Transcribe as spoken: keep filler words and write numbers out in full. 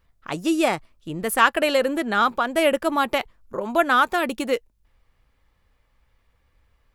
அய்யய்ய, இந்த சாக்கடைல இருந்து நான் பந்த எடுக்க மாட்டேன். ரொம்ப நாத்தம் அடிக்குது.